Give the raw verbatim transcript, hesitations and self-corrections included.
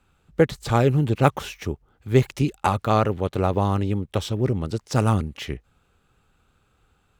پٮ۪ٹھٕ ژھایَن ہُند رقس چھُ ویکھتۍ آکار وۅتلاوان یِم تصوُرٕ منزٕ ژلان چھِ۔